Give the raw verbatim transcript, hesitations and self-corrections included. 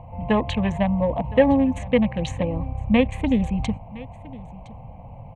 built to resemble a billowing spinnaker sail, makes it easy to